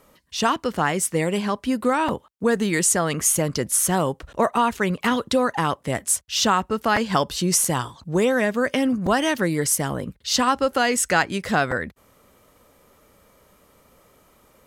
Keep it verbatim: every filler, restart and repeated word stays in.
Shopify's there to help you grow. Whether you're selling scented soap or offering outdoor outfits, Shopify helps you sell. Wherever and whatever you're selling, Shopify's got you covered.